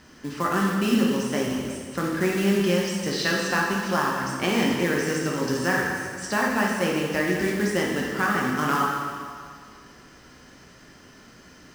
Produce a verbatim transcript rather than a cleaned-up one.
For unbeatable savings, from premium gifts to show-stopping flowers and irresistible desserts, start by saving thirty-three percent with Prime on all